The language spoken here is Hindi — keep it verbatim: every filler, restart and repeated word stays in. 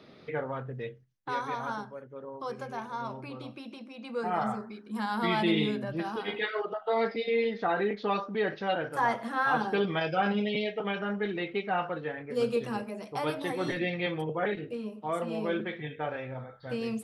करवाते थे कि हाँ अभी हाँ हाथ हाँ, ऊपर करो, होता था, फिर हाँ, वो पीटी करो। पीटी पीटी बोलते हैं हाँ, उसको, पीटी, हाँ हमारे भी पीटी, होता था, जिससे क्या हाँ। होता था कि शारीरिक स्वास्थ्य भी अच्छा रहता था। सा- आजकल हाँ, मैदान ही नहीं है तो मैदान पे लेके कहाँ पर जाएंगे लेके बच्चे कहाँ को? के जाए, तो अरे बच्चे को भाई। दे देंगे मोबाइल, सेम और मोबाइल सेम पे खेलता रहेगा बच्चा सेम। फिर।